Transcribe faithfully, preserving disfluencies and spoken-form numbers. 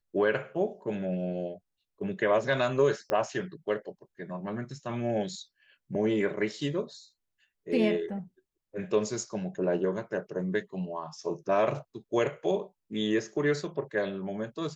cuerpo, como, como que vas ganando espacio en tu cuerpo, porque normalmente estamos muy rígidos. eh, Cierto. entonces, como que la yoga te aprende como a soltar tu cuerpo y es curioso porque al momento de